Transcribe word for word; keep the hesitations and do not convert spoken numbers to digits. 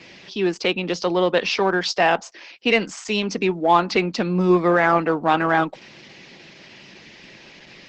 He was taking just a little bit shorter steps. He didn't seem to be wanting to move around or run around